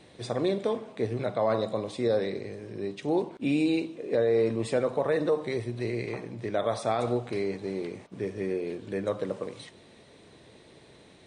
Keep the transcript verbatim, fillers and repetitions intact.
Sarmiento, que es de una cabaña conocida de, de Chubut, y eh, Luciano Correndo, que es de, de la raza Angus, que es de, desde el norte de la provincia.